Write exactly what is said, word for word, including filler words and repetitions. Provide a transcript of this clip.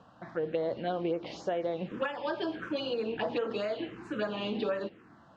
for a bit, and that'll be exciting. When once it's clean, I feel good, so then I enjoy the